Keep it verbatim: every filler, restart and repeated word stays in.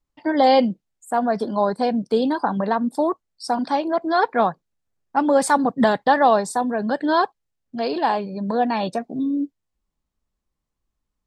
nó lên, xong rồi chị ngồi thêm một tí nữa khoảng mười lăm phút, xong thấy ngớt ngớt rồi. Nó mưa xong một đợt đó rồi, xong rồi ngớt ngớt, nghĩ là mưa này chắc cũng